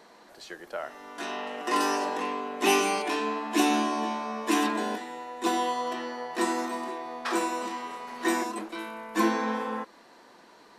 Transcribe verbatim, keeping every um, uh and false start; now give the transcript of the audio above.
Just your guitar.